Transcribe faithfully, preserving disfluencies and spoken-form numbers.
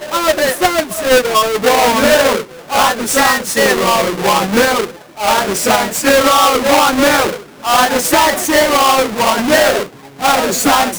At the San Siro, one nil. At the San Siro, one nil. At the San Siro, one nil. At the San Siro, one nil. At the San